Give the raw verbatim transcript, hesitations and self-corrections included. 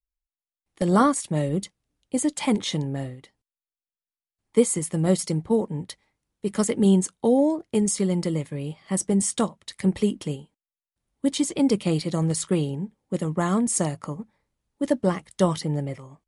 The last mode is attention mode. This is the most important because it means all insulin delivery has been stopped completely, which is indicated on the screen with a round circle with a black dot in the middle.